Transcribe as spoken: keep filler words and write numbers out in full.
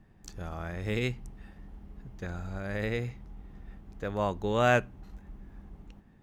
จอยจอยจะบอกกูว่า